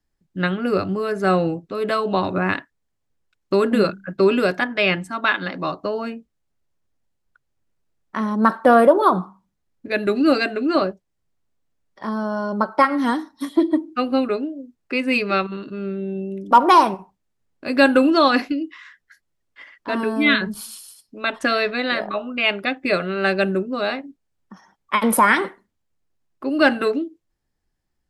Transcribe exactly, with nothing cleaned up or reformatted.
Nắng lửa mưa dầu tôi đâu bỏ bạn. Tối Ừ. lửa tối lửa tắt đèn sao bạn lại bỏ tôi? À, mặt trời đúng không? Gần đúng rồi, gần đúng rồi. À, mặt trăng hả? Không, không đúng. Cái gì mà ừm, Bóng đèn. ấy, gần đúng rồi. Gần đúng À, nha. Mặt trời với lại bóng đèn các kiểu là gần đúng rồi đấy. ánh sáng. Cũng gần đúng.